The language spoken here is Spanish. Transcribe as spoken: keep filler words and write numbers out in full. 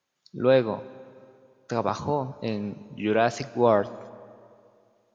Luego, trabajó en "Jurassic World".